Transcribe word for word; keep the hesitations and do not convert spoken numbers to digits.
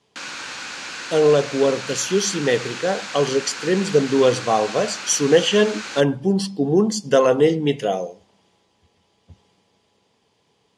En la coartació simètrica, els extrems d'ambdues valves s'uneixen en punts comuns de l'anell mitral.